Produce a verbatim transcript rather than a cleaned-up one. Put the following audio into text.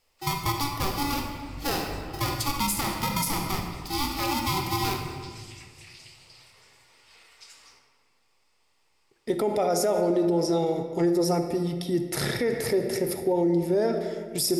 Et comme par hasard, on est dans un, on est dans un pays qui est très très très froid en hiver. Je sais